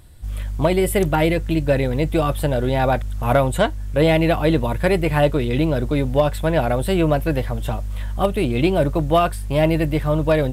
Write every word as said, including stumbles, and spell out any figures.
मैले यसरी बाहिर क्लिक गरेँ भने त्यो अप्सनहरु यहाँबाट हराउँछ र यहाँनिर अहिले भर्खरै देखाएको हेडिङहरुको यो बक्स पनि हराउँछ, यो मात्र देखाउँछ। अब त्यो हेडिङहरुको बक्स यहाँनिर देखाउनु पर्यो